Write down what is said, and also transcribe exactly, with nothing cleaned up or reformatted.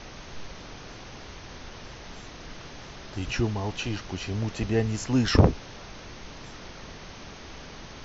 ты че молчишь почему тебя не слышу